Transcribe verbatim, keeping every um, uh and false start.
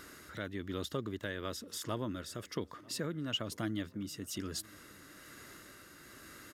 Радіо Білосток вітає вас, Славомир Савчук. Сьогодні наша остання в місяці листопад.